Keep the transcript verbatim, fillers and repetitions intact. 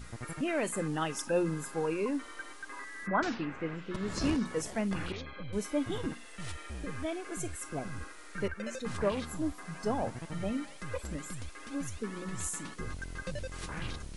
Here are some nice bones for you. One of these visitors assumed this friendly gift was for him, but then it was explained that Mister Goldsmith's dog named Christmas was feeling seasick.